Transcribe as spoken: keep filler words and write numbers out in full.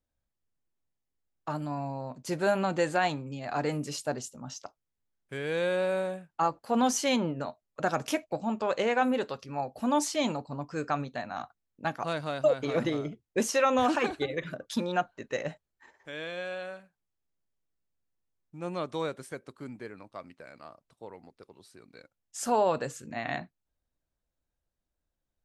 あの、自分のデザインにアレンジしたりしてました。へえ。あ、このシーンの、だから結構本当映画見るときも、このシーンのこの空間みたいな、なんか、はいはいはいストーリーよはいはい。り、後ろの背景が気になってて、へえ。なんならどうやってセット組んでるのかみたいなところもってことですよね。そうですね。